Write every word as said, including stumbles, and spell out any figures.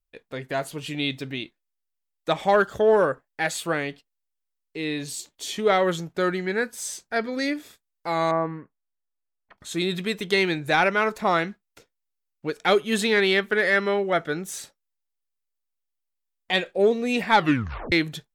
Like, that's what you need to beat. The hardcore S rank is two hours and thirty minutes, I believe. Um, so you need to beat the game in that amount of time without using any infinite ammo weapons and only having saved